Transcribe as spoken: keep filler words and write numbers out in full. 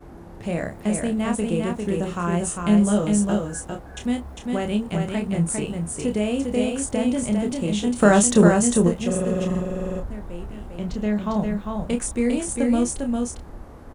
pair as they navigated through the highs and lows of wedding and pregnancy. Today, they extend an invitation for us to witness the joy into their home, experience the most